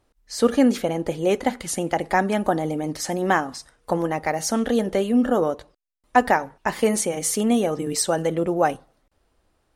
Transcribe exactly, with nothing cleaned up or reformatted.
Surgen diferentes letras que se intercambian con elementos animados, como una cara sonriente y un robot. A C A U, Agencia de Cine y Audiovisual del Uruguay.